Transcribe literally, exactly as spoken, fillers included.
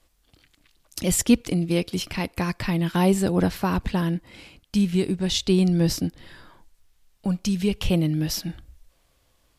Es gibt in Wirklichkeit gar keine Reise oder Fahrplan, die wir überstehen müssen und die wir kennen müssen.